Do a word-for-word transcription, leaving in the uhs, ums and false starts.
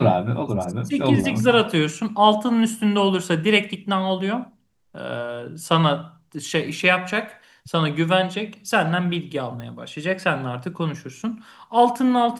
Olur abi, olur abi. Sekizlik Yolla. zar atıyorsun. Altının üstünde olursa direkt ikna oluyor. Ee, sana şey, şey yapacak. Sana güvenecek. Senden bilgi almaya başlayacak. Seninle artık konuşursun. Altının altı